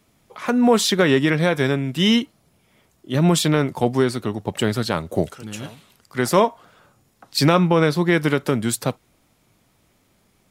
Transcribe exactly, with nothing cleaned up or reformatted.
한모 씨가 얘기를 해야 되는데 이 한모 씨는 거부해서 결국 법정에 서지 않고 그렇죠. 그래서 지난번에 소개해드렸던 뉴스타